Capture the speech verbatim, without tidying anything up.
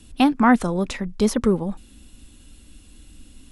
Aunt Martha looked her disapproval.